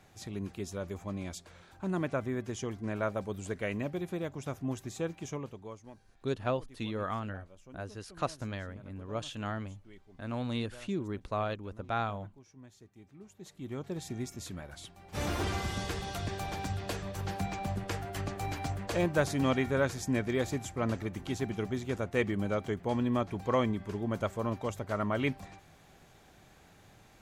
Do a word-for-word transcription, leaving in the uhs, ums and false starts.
της ελληνικής ραδιοφωνίας. Αναμεταδίδεται σε όλη την Ελλάδα από τους δεκαεννέα περιφερειακούς σταθμούς της ΕΡΤ και σε όλο τον κόσμο. Good health to your honor, as is customary in the Russian army, and only a few replied with a bow. Θα ακούσουμε σε τίτλους τις κυριότερες ειδήσεις της ημέρας. Ένταση νωρίτερα στη συνεδρίαση της Προανακριτικής Επιτροπής για τα Τέμπη μετά το υπόμνημα του πρώην Υπουργού Μεταφορών Κώστα Καραμαλή